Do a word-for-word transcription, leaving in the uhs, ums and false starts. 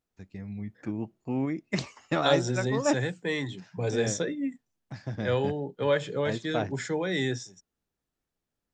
Isso aqui é muito ruim. Às vezes a gente se arrepende, mas é, é isso aí. Eu, eu acho, eu acho que o show é esse.